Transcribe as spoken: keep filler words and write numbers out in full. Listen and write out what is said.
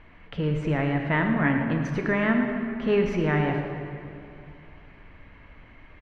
K O C I F M. We're on Instagram, K O C I F M.